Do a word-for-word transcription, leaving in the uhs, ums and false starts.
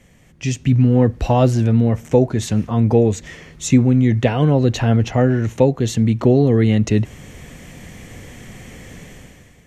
just be more positive and more focused on, on goals. See, when you're down all the time, it's harder to focus and be goal-oriented.